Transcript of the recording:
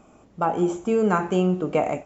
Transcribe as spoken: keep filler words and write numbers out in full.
but it's still nothing to get